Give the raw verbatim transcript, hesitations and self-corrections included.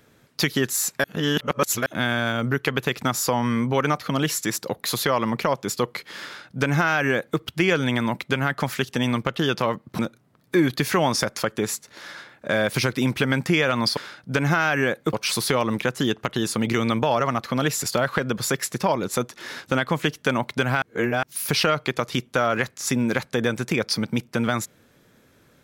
Turkiets i eh, brukar betecknas som både nationalistiskt och socialdemokratiskt, och den här uppdelningen och den här konflikten inom partiet har utifrån sett faktiskt eh, försökt implementera någon så. Den här socialdemokrati, ett parti som i grunden bara var nationalistiskt, det här skedde på sextiotalet, så att den här konflikten och det här försöket att hitta rätt, sin rätta identitet som ett mittenvänster